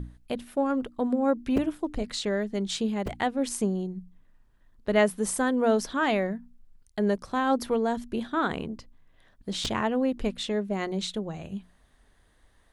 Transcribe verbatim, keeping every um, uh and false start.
It formed a more beautiful picture than she had ever seen. But as the sun rose higher, and the clouds were left behind, the shadowy picture vanished away.